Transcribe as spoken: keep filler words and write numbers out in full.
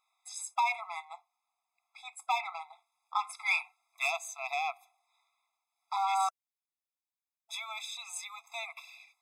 Spider-Man. Pete Spider-Man on screen. Yes, I have. Uh, Jewish as you would think.